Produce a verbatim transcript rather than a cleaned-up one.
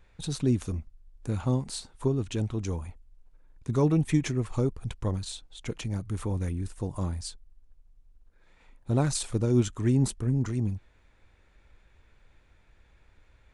Let us leave them, their hearts full of gentle joy, the golden future of hope and promise stretching out before their youthful eyes. Alas for those green spring dreaming!